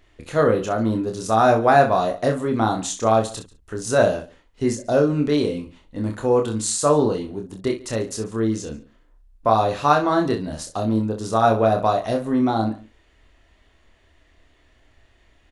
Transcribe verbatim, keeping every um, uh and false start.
Courage, I mean the desire whereby every man strives to preserve his own being in accordance solely with the dictates of reason. By high-mindedness, I mean the desire whereby every man